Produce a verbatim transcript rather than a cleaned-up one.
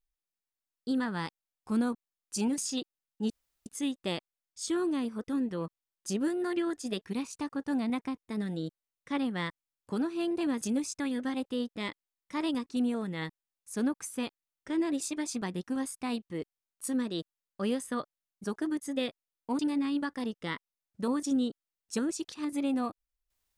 今は、この地主について、生涯ほとんど自分の領地で暮らしたことがなかったのに、彼は、この辺では地主と呼ばれていた。彼が奇妙な、そのくせ、かなりしばしば出くわすタイプ、つまり、およそ、俗物で、応じがないばかりか、同時に、常識外れの、